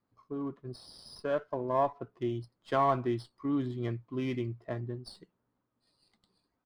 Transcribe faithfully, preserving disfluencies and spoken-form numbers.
include encephalopathy, jaundice, bruising and bleeding tendency.